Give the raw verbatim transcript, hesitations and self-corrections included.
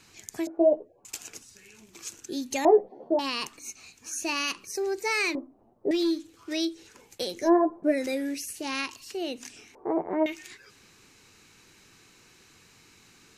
Because we don't get sex all the time. We, we, it got blue section. Uh, uh,